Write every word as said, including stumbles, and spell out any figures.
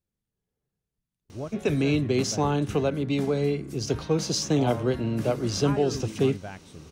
I think the main baseline for Let Me Be Away is the closest thing I've written that resembles the faith